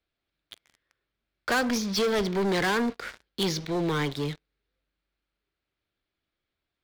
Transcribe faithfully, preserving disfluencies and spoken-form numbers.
Как сделать бумеранг из бумаги?